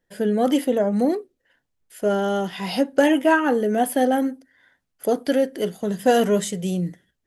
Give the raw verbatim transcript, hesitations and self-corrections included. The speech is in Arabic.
في الماضي في العموم، فهحب ارجع لمثلا فترة الخلفاء الراشدين.